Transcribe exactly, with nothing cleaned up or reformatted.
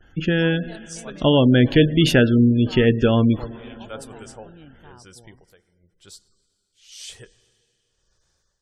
که آقا مرکل بیش از اونی که ادعا میکنه.